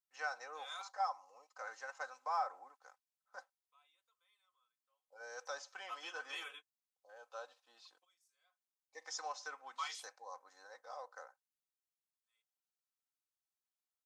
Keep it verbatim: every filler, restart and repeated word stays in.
Rio de Janeiro é. ofusca muito, cara. O Rio de Janeiro faz muito barulho, cara. Bahia também, né, mano? Então... É, tá espremido ali. Meio, né? É, tá difícil. Pois é. O que é que esse mosteiro budista aí? Pô, budista é legal, cara.